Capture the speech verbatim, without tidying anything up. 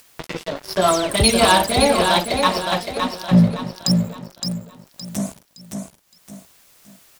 So if any of you out there would like to ask questions,